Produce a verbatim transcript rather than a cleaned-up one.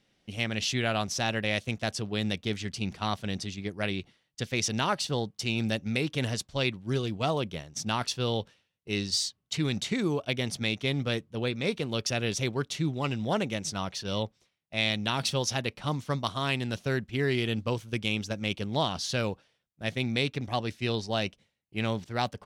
You ham in a shootout on Saturday. I think that's a win that gives your team confidence as you get ready to face a Knoxville team that Macon has played really well against. Knoxville is two and two against Macon, but the way Macon looks at it is, hey, we're two one and one against Knoxville, and Knoxville's had to come from behind in the third period in both of the games that Macon lost. So I think Macon probably feels like, you know, throughout the